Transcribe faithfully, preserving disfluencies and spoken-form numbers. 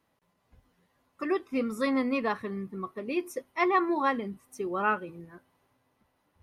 Qlu-d timẓin-nni daxel n tmeqlit, ala ma uɣalent d tiwraɣin.